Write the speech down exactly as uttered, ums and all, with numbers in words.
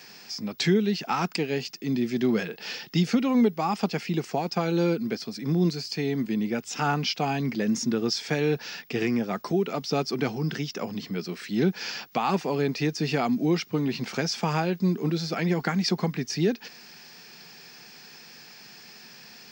Natürlich, artgerecht, individuell. Die Fütterung mit Barf hat ja viele Vorteile. Ein besseres Immunsystem, weniger Zahnstein, glänzenderes Fell, geringerer Kotabsatz und der Hund riecht auch nicht mehr so viel. Barf orientiert sich ja am ursprünglichen Fressverhalten und es ist eigentlich auch gar nicht so kompliziert.